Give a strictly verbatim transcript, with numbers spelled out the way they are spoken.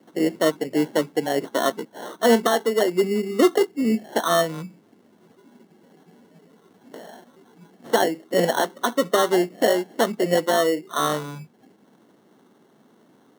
to yourself and do something nice for others. And by the way, when you look at these um, sites, and up, up above it says something about um,